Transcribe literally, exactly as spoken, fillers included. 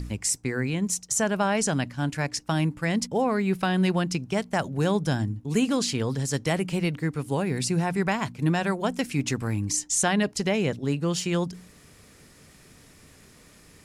Experienced set of eyes on a contract's fine print, or you finally want to get that will done? Legal Shield has a dedicated group of lawyers who have your back, no matter what the future brings. Sign up today at Legal Shield.